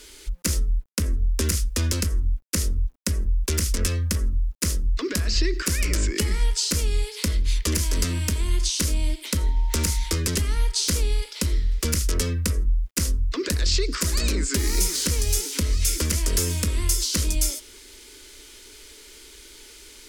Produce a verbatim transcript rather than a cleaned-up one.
I'm bad shit crazy. Bad shit, bad shit, bad shit. I'm bad shit crazy.